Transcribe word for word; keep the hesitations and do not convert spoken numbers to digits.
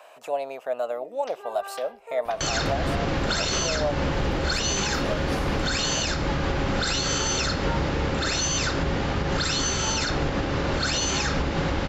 joining me for another wonderful episode here in my podcast.